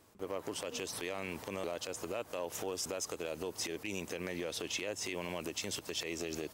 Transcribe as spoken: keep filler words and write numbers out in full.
Pe parcursul acestui an, până la această dată, au fost dați către adopție prin intermediul asociației un număr de cinci sute șaizeci de